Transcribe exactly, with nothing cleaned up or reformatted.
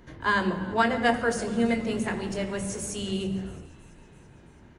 Um, one of the first in human things that we did was to see